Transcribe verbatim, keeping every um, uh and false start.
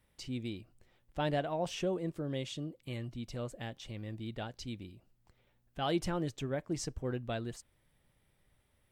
T V. Find out all show information and details at cham m v dot t v. Valuetown is directly supported by listeners.